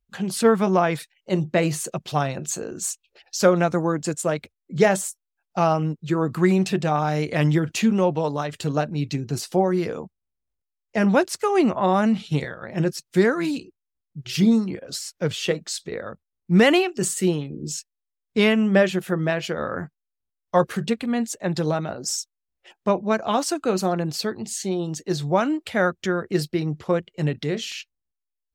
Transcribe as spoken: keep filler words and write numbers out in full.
conserve a life in base appliances. So in other words, it's like, yes, um, you're agreeing to die and you're too noble a life to let me do this for you. And what's going on here, and it's very genius of Shakespeare, many of the scenes in Measure for Measure are predicaments and dilemmas. But what also goes on in certain scenes is one character is being put in a dish